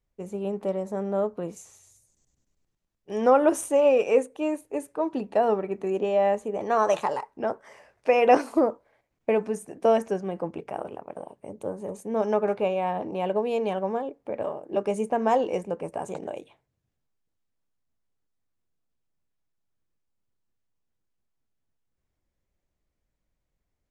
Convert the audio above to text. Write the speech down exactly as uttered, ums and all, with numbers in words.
te sigue interesando, pues no lo sé, es que es, es complicado porque te diría así de, no, déjala, ¿no? Pero, pero pues todo esto es muy complicado, la verdad. Entonces, no, no creo que haya ni algo bien ni algo mal, pero lo que sí está mal es lo que está haciendo ella.